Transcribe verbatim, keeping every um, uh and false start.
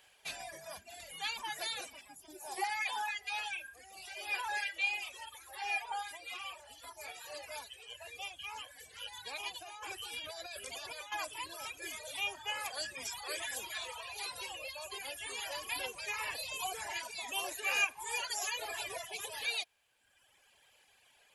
Move back!